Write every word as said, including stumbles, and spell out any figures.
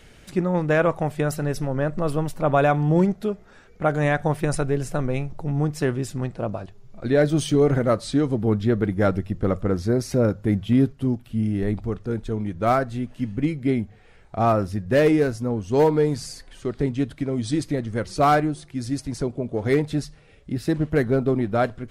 que não deram a confiança nesse momento, nós vamos trabalhar muito para ganhar a confiança deles também, com muito serviço e muito trabalho. Aliás, o senhor Renato Silva, bom dia, obrigado aqui pela presença, tem dito que é importante a unidade, que briguem as ideias, não os homens, que o senhor tem dito que não existem adversários, que existem são concorrentes, e sempre pregando a unidade para